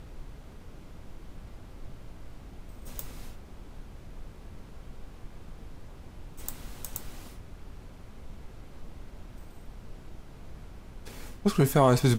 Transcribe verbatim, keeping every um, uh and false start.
Je pense que je vais faire une espèce de